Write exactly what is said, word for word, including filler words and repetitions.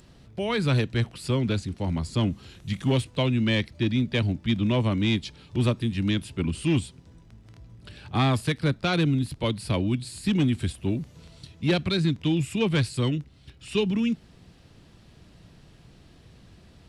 Após a repercussão dessa informação de que o Hospital Unimed teria interrompido novamente os atendimentos pelo SUS, a secretária municipal de saúde se manifestou e apresentou sua versão sobre o